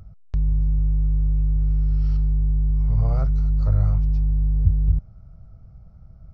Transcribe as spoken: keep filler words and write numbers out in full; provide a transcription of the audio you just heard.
варкрафт